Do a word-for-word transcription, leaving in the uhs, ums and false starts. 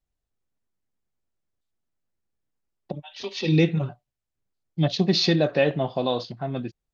طب ما نشوف شلتنا، ما تشوف الشلة بتاعتنا وخلاص، محمد.